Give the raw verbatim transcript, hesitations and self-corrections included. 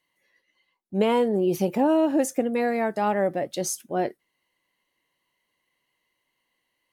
men, you think, oh, who's going to marry our daughter? But just what